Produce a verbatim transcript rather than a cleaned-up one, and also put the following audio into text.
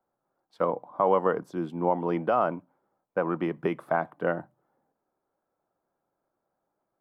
So however it is normally done, that would be a big factor.